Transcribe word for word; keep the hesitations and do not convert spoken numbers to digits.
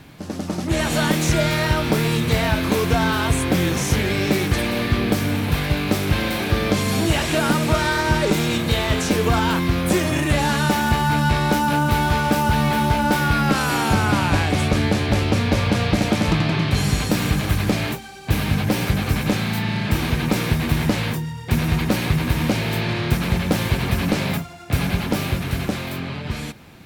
Незачем и некуда спешить, некого и нечего терять.